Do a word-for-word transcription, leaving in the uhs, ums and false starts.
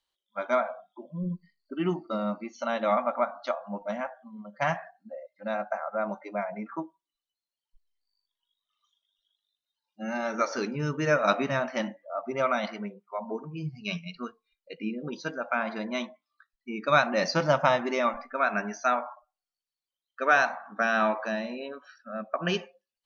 và các bạn cũng click vào cái slide đó và các bạn chọn một bài hát khác để chúng ta tạo ra một cái bài liên khúc. À, giả sử như video ở video thì ở video này thì mình có bốn cái hình ảnh này thôi, để tí nữa mình xuất ra file cho nhanh. Thì các bạn để xuất ra file video thì các bạn làm như sau: các bạn vào cái uh, publish